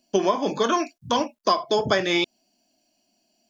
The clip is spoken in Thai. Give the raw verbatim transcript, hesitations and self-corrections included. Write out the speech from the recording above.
ผมว่าผมก็ต้องต้องตอบโต้ไปใน